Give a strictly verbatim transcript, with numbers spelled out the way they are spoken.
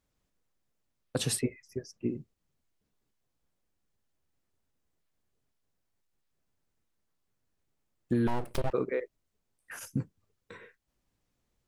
अच्छा, सी C S की। Lock हो गए।